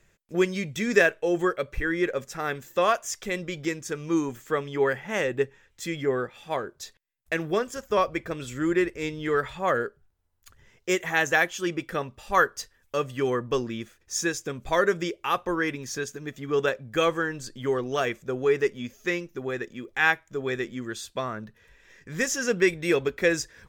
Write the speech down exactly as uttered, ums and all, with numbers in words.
When you do that over a period of time, thoughts can begin to move from your head to your heart. And once a thought becomes rooted in your heart, it has actually become part of your belief system, part of the operating system, if you will, that governs your life, the way that you think, the way that you act, the way that you respond. This is a big deal because